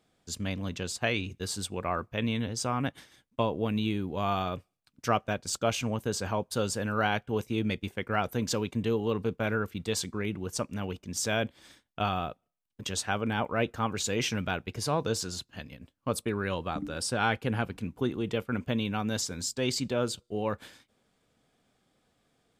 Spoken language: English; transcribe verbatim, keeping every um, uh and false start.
is mainly just, hey, this is what our opinion is on it. But when you uh, drop that discussion with us, it helps us interact with you, maybe figure out things that we can do a little bit better if you disagreed with something that we can said. Uh, just have an outright conversation about it, because all this is opinion. Let's be real about this. I can have a completely different opinion on this than Stacy does, or